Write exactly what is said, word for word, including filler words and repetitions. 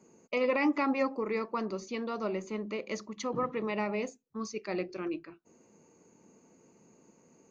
El gran cambio ocurrió cuando siendo adolescente escuchó por primera vez música electrónica.